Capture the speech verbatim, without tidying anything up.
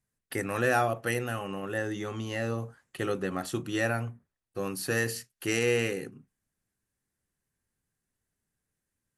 que no le daba pena o no le dio miedo que los demás supieran. Entonces, que